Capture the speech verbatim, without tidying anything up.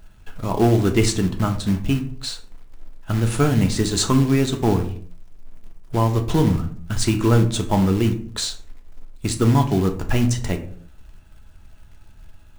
are all the distant mountain peaks, and the furnace is as hungry as a boy, while the plum, as he gloats upon the leeks, is the model that the painter takes.